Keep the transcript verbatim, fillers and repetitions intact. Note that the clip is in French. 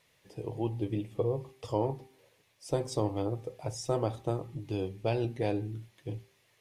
Route de Villefort, trente, cinq cent vingt à Saint-Martin-de-Valgalgues